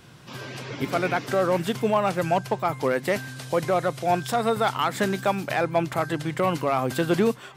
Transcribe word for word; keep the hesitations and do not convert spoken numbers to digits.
ইফালে ডাক্তৰ ৰঞ্জিত কুমাৰ নাথে মত প্ৰকাশ কৰে যে সদ্যহতে পঞ্চাছ হাজাৰ আৰ্ছেনিকাম এলবাম থাৰ্টি বিতৰণ কৰা হৈছে যদিও